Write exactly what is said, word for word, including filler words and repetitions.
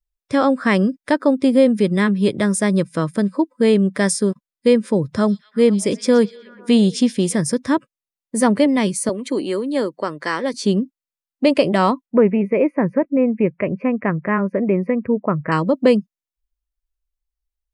Theo ông Khánh, các công ty game Việt Nam hiện đang gia nhập vào phân khúc game casual, game phổ thông, game dễ chơi vì chi phí sản xuất thấp. Dòng game này sống chủ yếu nhờ quảng cáo là chính. Bên cạnh đó, bởi vì dễ sản xuất nên việc cạnh tranh càng cao dẫn đến doanh thu quảng cáo bấp bênh.